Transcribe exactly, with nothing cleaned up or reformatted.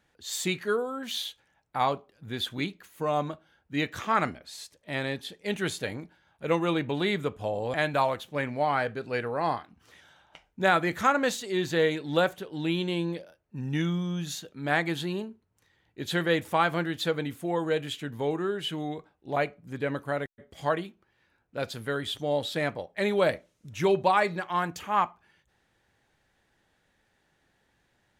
Seekers out this week from The Economist. And it's interesting. I don't really believe the poll, and I'll explain why a bit later on. Now, The Economist is a left-leaning news magazine. It surveyed five hundred seventy-four registered voters who like the Democratic Party. That's a very small sample. Anyway, Joe Biden on top.